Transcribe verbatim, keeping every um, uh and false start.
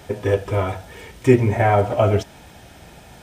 that uh, didn't have other